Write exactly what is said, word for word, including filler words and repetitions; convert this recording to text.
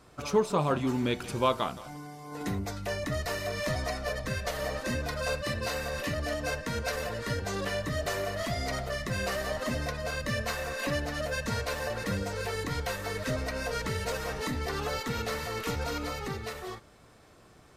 չորս հարյուր ու մեկ թվական։